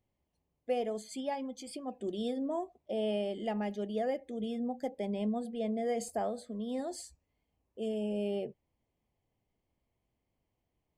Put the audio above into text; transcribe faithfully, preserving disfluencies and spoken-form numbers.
pero sí hay muchísimo turismo. Eh, la mayoría de turismo que tenemos viene de Estados Unidos. Eh,